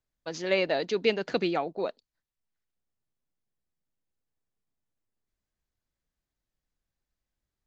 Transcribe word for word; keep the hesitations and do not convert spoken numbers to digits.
之类的，就变得特别摇滚。